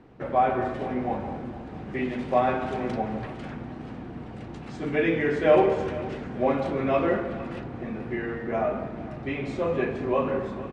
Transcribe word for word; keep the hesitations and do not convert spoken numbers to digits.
five verse twenty-one. Ephesians five twenty-one. Submitting yourselves one to another in the fear of God, being subject to others